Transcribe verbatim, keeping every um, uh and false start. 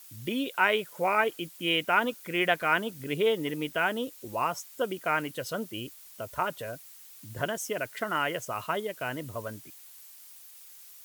D ऐ Y इत्येतानि क्रीडकानि गृहे निर्मितानि वास्तविकानि च सन्ति तथा च धनस्य रक्षणाय साहाय्यकानि भवन्ति